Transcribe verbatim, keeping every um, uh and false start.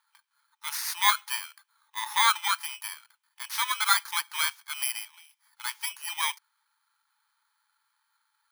A smart dude, a hard-working dude, and someone that I clicked with immediately. And I think you will...